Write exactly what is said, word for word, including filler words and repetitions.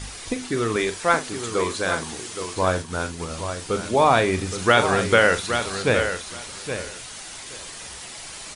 particularly attracted to those animals, replied Manuel. But why, it is rather embarrassing to say.